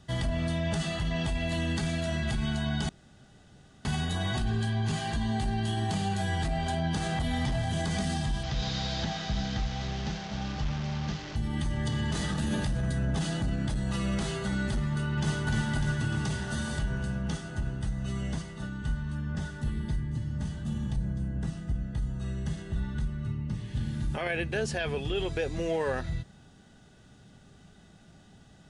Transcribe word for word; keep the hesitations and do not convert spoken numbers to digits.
Alright, it does have a little bit more